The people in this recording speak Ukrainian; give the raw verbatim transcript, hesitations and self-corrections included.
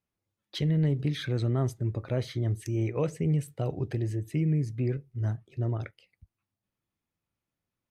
Чи не найбільш резонансним покращенням цієї осені став утилізаційний збір на іномарки.